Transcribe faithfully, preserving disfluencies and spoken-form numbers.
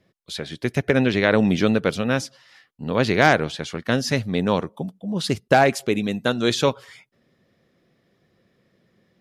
O sea, si usted está esperando llegar a un millón de personas, no va a llegar, o sea, su alcance es menor. ¿Cómo, cómo se está experimentando eso?